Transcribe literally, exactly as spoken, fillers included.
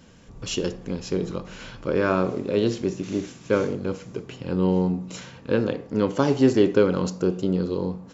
oh shit I think I said this out loud but ya I just basically fell in love with the piano and then like you know five years later when I was thirteen years old